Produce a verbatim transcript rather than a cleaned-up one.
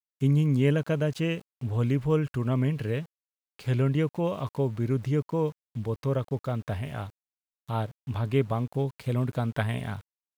ᱤᱧᱤᱧ ᱧᱮᱞ ᱟᱠᱟᱫᱟ ᱡᱮ ᱵᱷᱚᱞᱤᱵᱚᱞ ᱴᱩᱨᱱᱟᱢᱮᱱᱴ ᱨᱮ ᱠᱷᱮᱞᱳᱰᱤᱭᱟᱹ ᱠᱚ ᱟᱠᱚ ᱵᱤᱨᱩᱫᱷᱤᱭᱟᱹ ᱠᱚ ᱵᱚᱛᱚᱨ ᱟᱠᱚ ᱠᱟᱱ ᱛᱟᱦᱮᱸᱜᱼᱟ ᱟᱨ ᱵᱷᱟᱜᱮ ᱵᱟᱝ ᱠᱚ ᱠᱷᱮᱞᱳᱰ ᱠᱟᱱ ᱛᱟᱦᱮᱸᱜᱼᱟ ᱾